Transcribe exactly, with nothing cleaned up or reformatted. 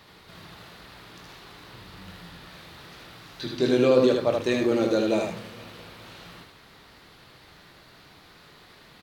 Tutte le lodi appartengono ad Allah.